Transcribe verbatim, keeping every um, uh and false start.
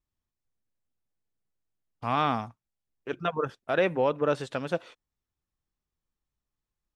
हाँ, इतना बुरा, अरे बहुत बुरा सिस्टम है सर।